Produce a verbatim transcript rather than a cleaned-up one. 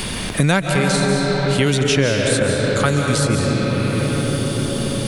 In that case, here is a chair, sir. Kindly be seated.